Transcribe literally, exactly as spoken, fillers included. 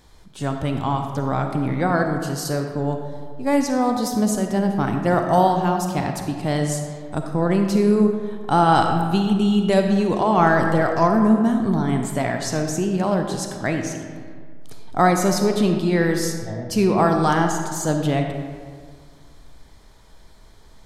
jumping off the rock in your yard, which is so cool. You guys are all just misidentifying. They're all house cats because according to uh, V D W R, there are no mountain lions there. So see, y'all are just crazy. All right, so switching gears to our last subject.